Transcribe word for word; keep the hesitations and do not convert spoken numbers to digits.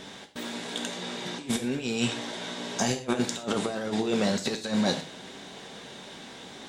Even me, I haven't thought about a woman since I met